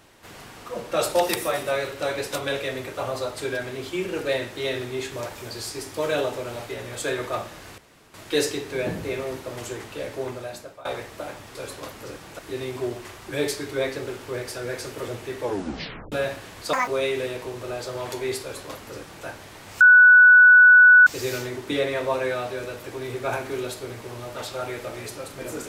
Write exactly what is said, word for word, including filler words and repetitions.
ottaa Spotifyn tai, tai oikeastaan melkein minkä tahansa sydämen, niin hirveän pieni niche-markkina, siis, siis todella todella pieni, jos se, joka keskittyy etsiin uutta musiikkia ja kuuntelee sitä päivittäin. Ja niin kuin yhdeksänkymmentäyhdeksän pilkku yhdeksänkymmentäyhdeksän prosenttia kuuntelee saapuu eilen ja kuuntelee samaa kuin viisitoista vuotta sitten. Ja siinä on niin kuin pieniä variaatioita, että kun niihin vähän kyllästyy, niin kuunnellaan taas radiota viisitoista minuuttia.